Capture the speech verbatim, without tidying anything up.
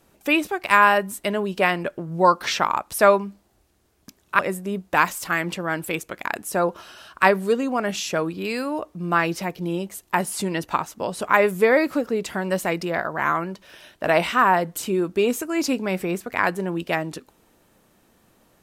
Facebook ads in a weekend workshop. So is the best time to run Facebook ads. So I really want to show you my techniques as soon as possible. So I very quickly turned this idea around that I had to basically take my Facebook ads in a weekend